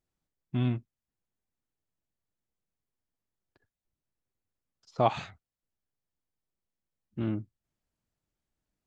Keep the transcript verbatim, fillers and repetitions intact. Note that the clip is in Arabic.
امم. صح. امم.